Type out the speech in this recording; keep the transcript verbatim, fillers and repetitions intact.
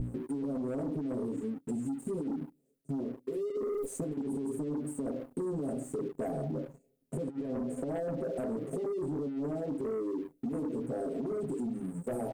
inavérable est utile pour eux, c'est des choses qui sont inacceptables. Président Trump avait promis Jérémie de l'État et du va